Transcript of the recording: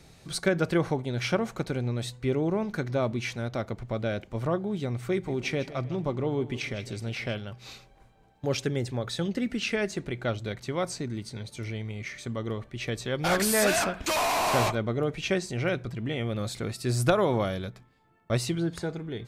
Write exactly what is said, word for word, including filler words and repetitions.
Пускай до трех огненных шаров, которые наносят первый урон. Когда обычная атака попадает по врагу, Ян Фэй получает одну багровую печать изначально. Может иметь максимум три печати. При каждой активации длительность уже имеющихся багровых печатей обновляется. Каждая багровая печать снижает потребление выносливости. Здорово, Айлет. Спасибо за пятьдесят рублей.